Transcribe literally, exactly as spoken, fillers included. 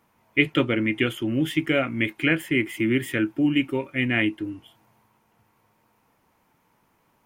Esto permitió a su música mezclarse y exhibirse al público en iTunes.